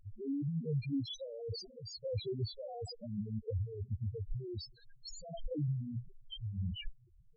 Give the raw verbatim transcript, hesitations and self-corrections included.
Believing in two stars, especially the stars and the earth, because there's such a unique change.